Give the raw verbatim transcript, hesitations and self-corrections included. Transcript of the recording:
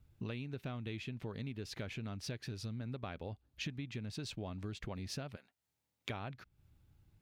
Laying the foundation for any discussion on sexism in the Bible should be Genesis one, verse twenty-seven. God